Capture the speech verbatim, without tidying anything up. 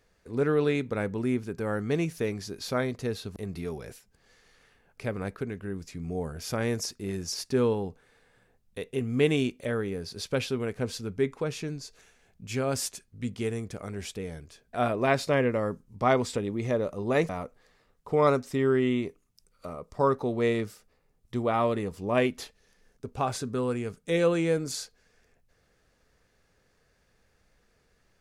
literally, but I believe that there are many things that scientists have to deal with. Kevin, I couldn't agree with you more. Science is still, in many areas, especially when it comes to the big questions, just beginning to understand. Uh, last night at our Bible study, we had a, a length about quantum theory, uh, particle wave duality of light, the possibility of aliens.